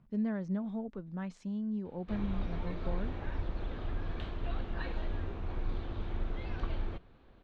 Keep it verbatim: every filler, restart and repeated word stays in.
Then there is no hope of my seeing you open the door?